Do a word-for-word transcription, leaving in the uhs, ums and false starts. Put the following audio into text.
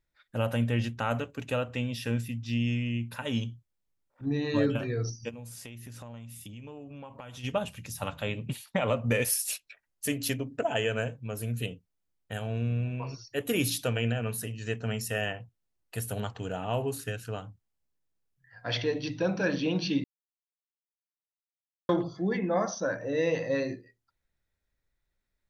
Ela tá interditada porque ela tem chance de cair. Meu Agora, eu Deus. não sei se só lá em cima ou uma parte de baixo, porque se ela cair, ela desce sentido praia, né? Mas enfim, é um... Nossa. É triste também, né? Eu não sei dizer também se é questão natural ou se é, sei lá. Acho que é de tanta gente eu fui, nossa, é, é